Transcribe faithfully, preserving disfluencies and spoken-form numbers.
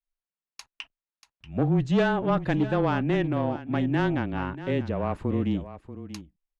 Mũhunjia wa kanitha wa Neno Maina Ng'ang'a eja wa bũrũri.